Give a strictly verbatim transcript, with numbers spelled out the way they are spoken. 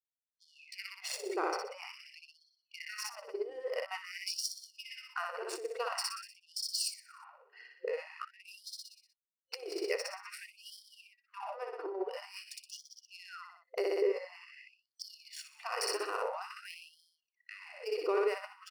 sygeplejersker, det er sådan at vide, at man er andre sygeplejersker, det er sådan, når man kommer ud af det, sygeplejersker har over, det kan godt være,